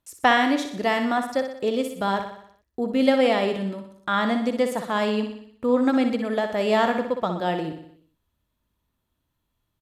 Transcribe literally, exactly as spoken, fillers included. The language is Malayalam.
Spanish grand master Ellis bar ഉബിലവയായിരുന്നു ആനന്ദിന്റെ സഹായിയും ടൂർണമെന്റിനുള്ള തയ്യാറെടുപ്പ് പങ്കാളിയും.